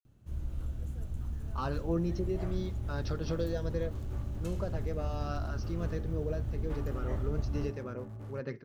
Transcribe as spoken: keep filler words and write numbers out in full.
আর ওর নিচে দিয়ে তুমি আহ, ছোট ছোট যে আমাদের নৌকা থাকে বা স্টিমার থাকে, তুমি ওগুলা থেকেও যেতে পারো, লঞ্চ দিয়ে যেতে পারো, ওগুলা দেখতে